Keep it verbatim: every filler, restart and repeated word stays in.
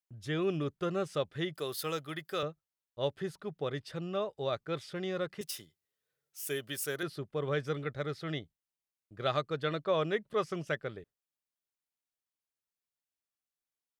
ଯେଉଁ ନୂତନ ସଫେଇ କୌଶଳଗୁଡ଼ିକ ଅଫିସକୁ ପରିଚ୍ଛନ୍ନ ଓ ଆକର୍ଷଣୀୟ ରଖିଛି, ସେ ବିଷୟରେ ସୁପରଭାଇଜରଙ୍କଠାରୁ ଶୁଣି ଗ୍ରାହକ ଜଣକ ଅନେକ ପ୍ରଶଂସା କଲେ।